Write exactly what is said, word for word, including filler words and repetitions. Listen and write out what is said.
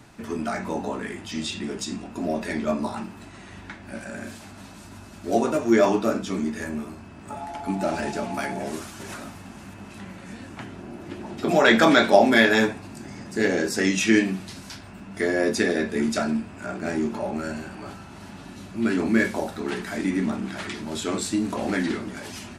潘大哥過嚟主持呢個節目，咁我聽咗一晚，誒、呃，我覺得會有好多人中意聽咯，咁但係就唔係我啦。咁我哋今日講咩咧？即係四川嘅即係地震啊，梗係要講啦，係嘛？咁啊用咩角度嚟睇呢啲問題？我想先講一樣嘢。